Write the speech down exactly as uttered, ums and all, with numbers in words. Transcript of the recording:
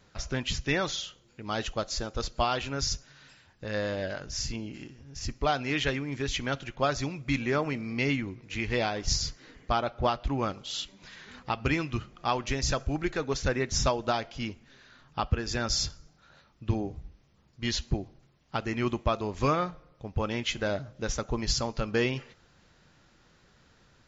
bastante extenso, de mais de quatrocentas páginas. É, se, se planeja aí um investimento de quase um bilhão e meio de reais para quatro anos. Abrindo a audiência pública, gostaria de saudar aqui a presença do bispo Adenildo Padovan, componente da, dessa comissão também.